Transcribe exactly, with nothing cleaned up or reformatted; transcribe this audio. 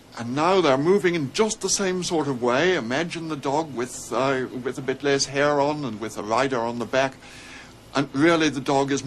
And now they're moving in just the same sort of way. Imagine the dog with, uh, with a bit less hair on and with a rider on the back. And really the dog is